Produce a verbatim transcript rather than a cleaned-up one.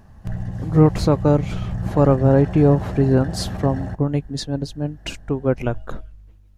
Wrote soccer for a variety of reasons, from chronic mismanagement to good luck.